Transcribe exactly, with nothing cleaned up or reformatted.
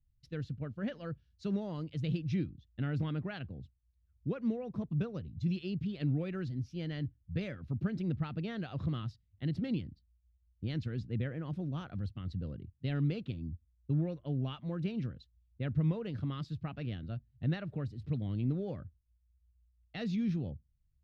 their support for Hitler so long as they hate Jews and are Islamic radicals. What moral culpability do the A P and Reuters and C N N bear for printing the propaganda of Hamas and its minions? The answer is they bear an awful lot of responsibility. They are making the world a lot more dangerous. They are promoting Hamas's propaganda, and that, of course, is prolonging the war. As usual,